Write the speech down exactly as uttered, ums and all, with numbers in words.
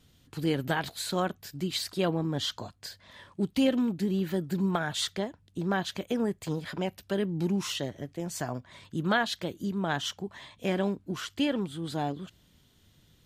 poder dar sorte, diz-se que é uma mascote. O termo deriva de masca, e masca em latim remete para bruxa, atenção. E masca e masco eram os termos usados